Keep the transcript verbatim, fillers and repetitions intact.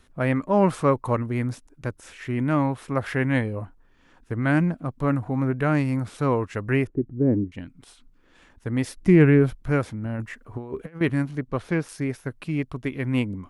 I am also convinced that she knows Lacheneur, the man upon whom the dying soldier breathed vengeance, the mysterious personage who evidently possesses the key to the enigma.